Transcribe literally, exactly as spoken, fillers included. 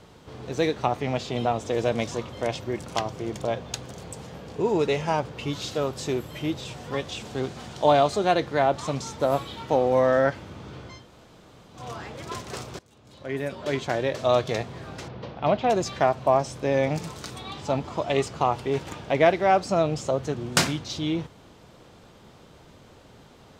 It's like a coffee machine downstairs that makes like fresh brewed coffee, but ooh, they have peach though too. Peach rich fruit. Oh, I also gotta grab some stuff for. Oh, you didn't? Oh, you tried it? Oh, okay. I'm gonna try this Craft Boss thing. Some co iced coffee. I gotta grab some salted lychee.